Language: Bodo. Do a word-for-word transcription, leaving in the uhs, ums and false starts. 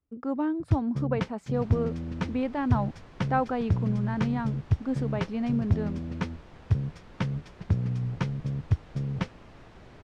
गोबां सम होबाय थासेयावबो बे दानाव दावगायैखौ नुनानै आं गोसो बायग्लिनाय मोन्दों।